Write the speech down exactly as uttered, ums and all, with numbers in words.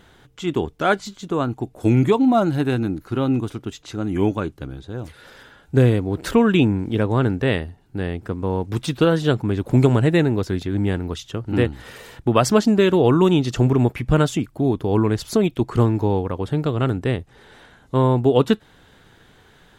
묻지도 따지지도 않고 공격만 해대는 그런 것을 또 지칭하는 용어가 있다면서요? 네, 뭐 트롤링이라고 하는데, 네, 그러니까 뭐 묻지도 따지지 않고 이제 공격만 해대는 것을 이제 의미하는 것이죠. 근데 음. 뭐 말씀하신 대로 언론이 이제 정부를 뭐 비판할 수 있고 또 언론의 습성이 또 그런 거라고 생각을 하는데, 어, 뭐 어쨌든